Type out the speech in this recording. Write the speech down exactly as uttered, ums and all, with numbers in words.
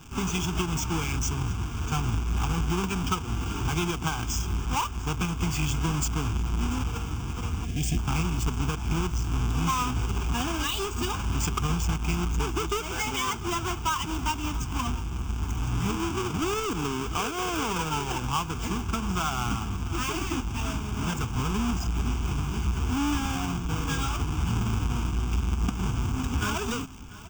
Thinks you should do in school, Ansel. Tell me. I won't, you won't get in trouble. I give you a pass. What? What bad things you should do in school? Mm-hmm. You should fight, you should beat up kids. No. I don't know. I used to. You should curse at kids. They didn't ask you ever fought anybody at school. Really? Oh, how the truth comes out. You guys are bullies? No. No.